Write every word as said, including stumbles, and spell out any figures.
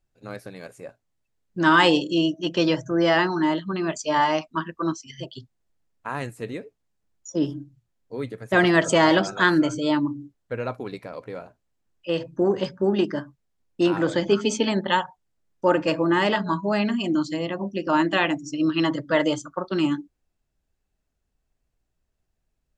no es universidad. No, y, y, y que yo estudiara en una de las universidades más reconocidas de aquí. Ah, ¿en serio? Sí, Uy, yo pensé la que solo Universidad de los estaban las... Andes se llama. ¿Pero era pública o privada? Es, pu- es pública. Ah, Incluso es bueno. difícil entrar porque es una de las más buenas y entonces era complicado entrar. Entonces imagínate, perdí esa oportunidad.